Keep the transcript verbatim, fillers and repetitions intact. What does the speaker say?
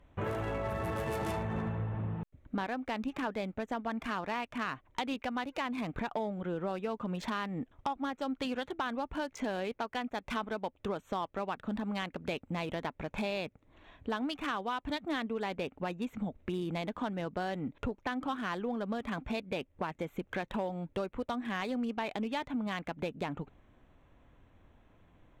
มาเริ่มกันที่ข่าวเด่นประจำวันข่าวแรกค่ะอดีตกรรมาธิการแห่งพระองค์หรือ Royal Commission ออกมาโจมตีรัฐบาลว่าเพิกเฉยต่อการจัดทำระบบตรวจสอบประวัติคนทำงานกับเด็กในระดับประเทศหลังมีข่าวว่าพนักงานดูแลเด็กวัยยี่สิบหกปีในนครเมลเบิร์นถูกตั้งข้อหาล่วงละเมิดทางเพศเด็กกว่าเจ็ดสิบกระทงโดยผู้ต้องหายังมีใบอนุญาตทำงานกับเด็กอย่างถูก